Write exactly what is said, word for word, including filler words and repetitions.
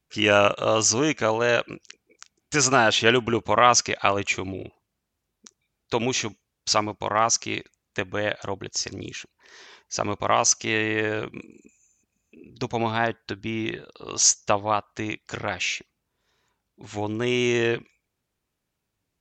Я е, звик, але ти знаєш, я люблю поразки, але чому? Тому що саме поразки тебе роблять сильнішим. Саме поразки м, допомагають тобі е, ставати кращим. Вони